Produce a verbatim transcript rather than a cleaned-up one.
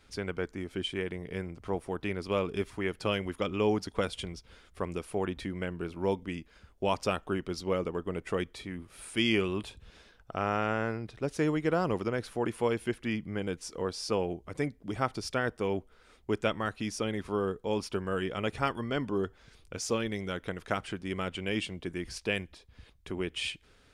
It's in about the officiating in the Pro fourteen as well. If we have time, we've got loads of questions from the forty-two members rugby WhatsApp group as well that we're going to try to field. And let's see how we get on over the next forty-five, fifty minutes or so. I think we have to start though with that marquee signing for Ulster, Murray. And I can't remember a signing that kind of captured the imagination to the extent to which